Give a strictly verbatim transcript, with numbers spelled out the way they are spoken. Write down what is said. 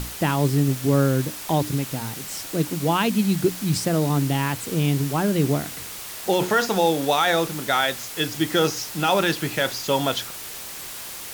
thousand word ultimate guides? Like, why did you go, you settle on that, and why do they work? Well, first of all, why ultimate guides? It's because nowadays we have so much